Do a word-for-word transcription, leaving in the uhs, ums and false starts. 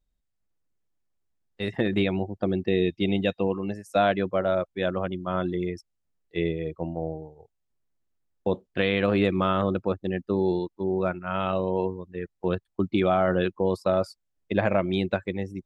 eh, digamos, justamente tienen ya todo lo necesario para cuidar los animales, eh, como potreros y demás, donde puedes tener tu, tu ganado, donde puedes cultivar eh, cosas y las herramientas que necesitas